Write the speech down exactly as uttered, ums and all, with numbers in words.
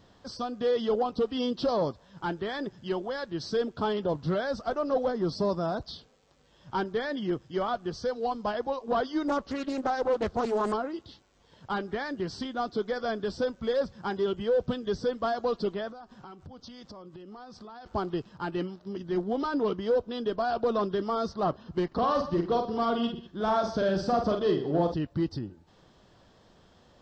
Sunday you want to be in church, and then you wear the same kind of dress. I don't know where you saw that. And then you, you have the same one Bible. Were you not reading Bible before you were married? And then they sit down together in the same place, and they'll be opening the same Bible together and put it on the man's lap, and the and the, the woman will be opening the Bible on the man's lap because they got married last uh, Saturday. What a pity.